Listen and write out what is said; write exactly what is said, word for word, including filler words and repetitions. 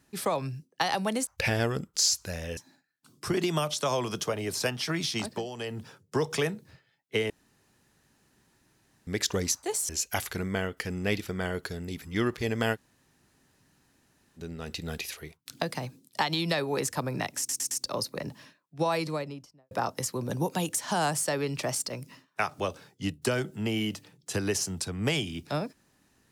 From? And when is... Parents, they're pretty much the whole of the twentieth century. She's okay. born in Brooklyn, in mixed race. This is African-American, Native American, even European-American. In nineteen ninety-three. Okay. And you know what is coming next, Oswin. Why do I need to know about this woman? What makes her so interesting? Ah, well, you don't need to listen to me. Oh.